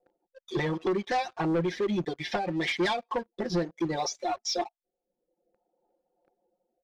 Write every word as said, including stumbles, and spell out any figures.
Le autorità hanno riferito di farmaci e alcol presenti nella stanza.